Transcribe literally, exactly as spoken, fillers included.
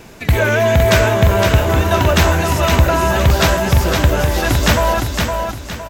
Girl.